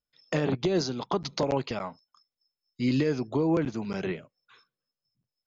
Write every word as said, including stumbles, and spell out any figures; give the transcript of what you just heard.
Argaz lqedd tṛuka, yella deg wawal d umerri.